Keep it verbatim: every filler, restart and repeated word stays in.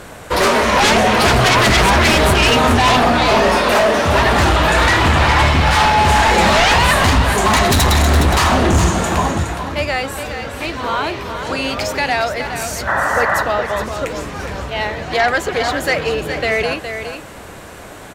Hey guys. Hey vlog. We just got out. It's like twelve. Yeah. Yeah, our reservation was at eight thirty.